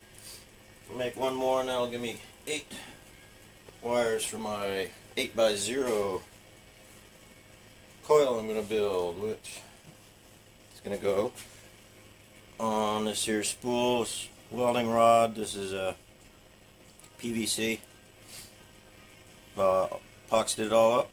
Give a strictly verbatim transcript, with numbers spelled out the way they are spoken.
Make one more and that'll give me eight wires for my eight by zero coil I'm going to build, which is going to go on this here spool welding rod. This is a P V C. Uh, epoxied it all up.